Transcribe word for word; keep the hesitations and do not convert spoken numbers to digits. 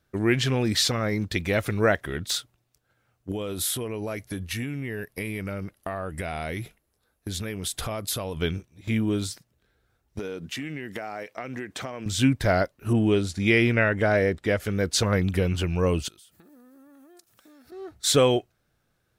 originally signed to Geffen Records, was sort of like the junior A and R guy. His name was Todd Sullivan. He was the junior guy under Tom Zutaut, who was the A and R guy at Geffen that signed Guns N' Roses. So